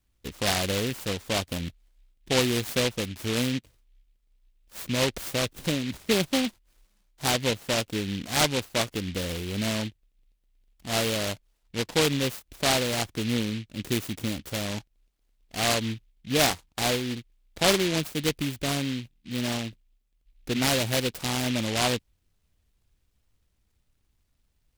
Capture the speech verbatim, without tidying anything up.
Friday, so fucking pour yourself a drink, smoke something, have a fucking, have a fucking day, you know? I, uh, recording this Friday afternoon, in case you can't tell. Um, yeah, I, part of me wants to get these done, you know, the night ahead of time, and a lot of